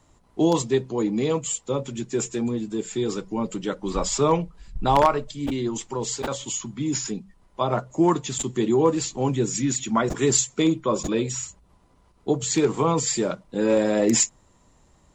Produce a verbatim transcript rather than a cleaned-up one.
os depoimentos, tanto de testemunha de defesa quanto de acusação, na hora que os processos subissem para cortes superiores, onde existe mais respeito às leis, observância é,